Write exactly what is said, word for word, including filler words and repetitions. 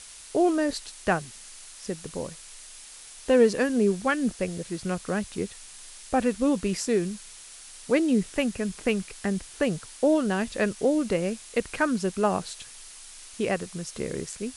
"Almost done," said the boy. "There is only one thing that is not right yet, but it will be soon. When you think and think and think all night and all day, it comes at last," he added mysteriously.